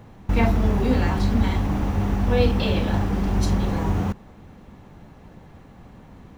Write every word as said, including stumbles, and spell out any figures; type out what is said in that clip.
แกคงรู้อยู่แล้วใช่ไหมว่าเอกอะมันทิ้งฉันอีกแล้ว